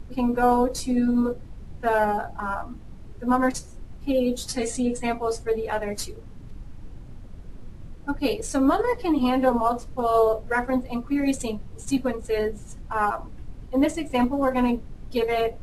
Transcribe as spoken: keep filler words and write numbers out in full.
You can go to the, um, the Mummers page to see examples for the other two. Okay, so Mummer can handle multiple reference and query sequences. Um, in this example, we're going to give it